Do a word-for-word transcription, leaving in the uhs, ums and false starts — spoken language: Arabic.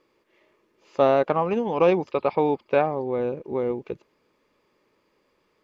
فكانوا عاملينه من قريب وافتتحوه وبتاع و... و... وكده.